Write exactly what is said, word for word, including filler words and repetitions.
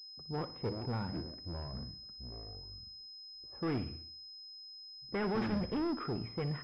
Watch it lie. Three. There was an increase in